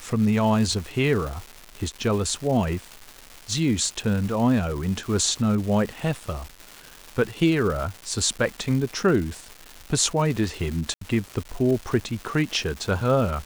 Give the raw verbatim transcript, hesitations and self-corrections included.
from the eyes of Hera, his jealous wife, Zeus turned Io into a snow-white heifer, but Hera, suspecting the truth, persuaded him to give the poor pretty creature to her.